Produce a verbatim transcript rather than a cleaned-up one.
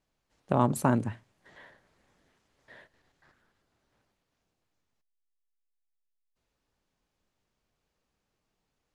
Devam sende.